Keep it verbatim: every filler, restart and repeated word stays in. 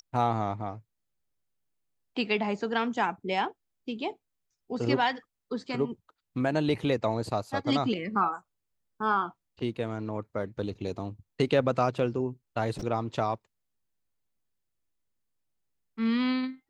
हाँ हाँ हाँ। ठीक है, ढाई सौ ग्राम चाप लिया। ठीक है, उसके रुक बाद उसके रुक, अंदर मैं ना लिख लेता हूँ साथ साथ, है लिख ना। ले। हाँ हाँ। ठीक है, मैं नोट पैड पे लिख लेता हूँ। ठीक है, बता चल तू। ढाई सौ ग्राम चाप। हम्म